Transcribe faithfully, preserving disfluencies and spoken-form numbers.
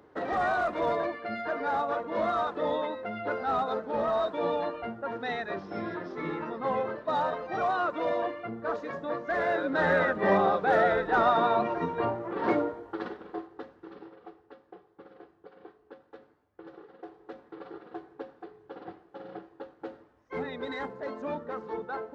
Głodu, zaznała głodu, zaznała głodu, tak zmerešiš mnoha głodu, kao što zeme povelja. Sve minete čuka su da